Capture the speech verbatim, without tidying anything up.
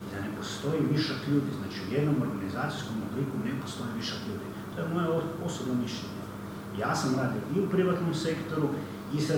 Da ne postoji višak ljudi, znači u jednom organizacijskom obliku ne postoji višak ljudi. To je moje osobno mišljenje. Ja sam radio i u privatnom sektoru i sa